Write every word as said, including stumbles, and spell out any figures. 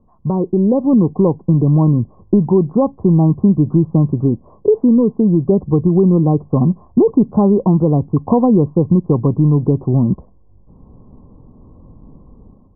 by eleven o'clock in the morning, it go drop to nineteen degrees centigrade. If you know say you get body wey no like sun, make you carry umbrella to cover yourself, make your body no get wound.